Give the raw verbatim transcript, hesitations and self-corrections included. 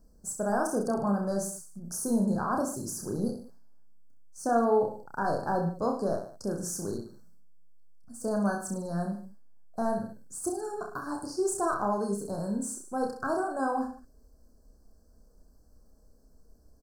but I also don't want to miss seeing the Odyssey suite. So I, I book it to the suite. Sam lets me in. And Sam, uh, he's got all these ins. Like, I don't know.